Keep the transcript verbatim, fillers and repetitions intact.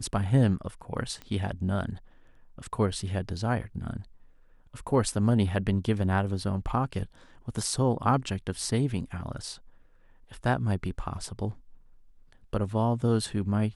by him, of course, he had none. Of course, he had desired none. Of course, the money had been given out of his own pocket with the sole object of saving Alice, if that might be possible. But of all those who might